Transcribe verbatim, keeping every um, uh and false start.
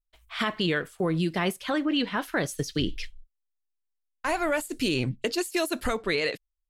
happier for you guys. Kelly, what do you have for us this week? I have a recipe. It just feels appropriate.